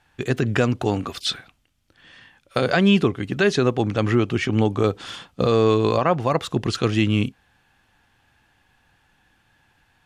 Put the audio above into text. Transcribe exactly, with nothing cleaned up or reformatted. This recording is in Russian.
это гонконговцы. Они не только китайцы, я напомню, там живет очень много арабов, арабского происхождения.